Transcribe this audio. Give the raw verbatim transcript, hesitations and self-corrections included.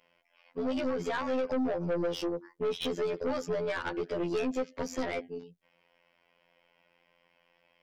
Ми його взяли як умовну межу, нижче за яку знання абітурієнтів посередні.